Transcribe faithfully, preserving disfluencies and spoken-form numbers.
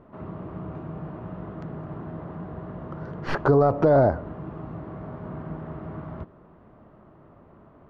Школота.